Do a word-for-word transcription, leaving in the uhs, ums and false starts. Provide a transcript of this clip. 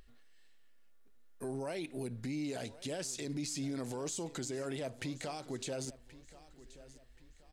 right would be, I guess, N B C Universal, because they already have Peacock, which has